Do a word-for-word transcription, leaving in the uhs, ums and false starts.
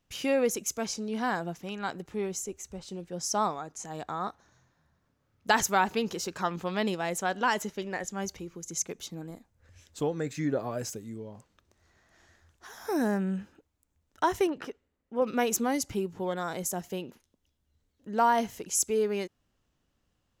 purest expression you have. I think like the purest expression of your soul, I'd say art. That's where I think it should come from anyway. So I'd like to think that's most people's description on it. So what makes you the artist that you are? Um, I think what makes most people an artist, I think life experience.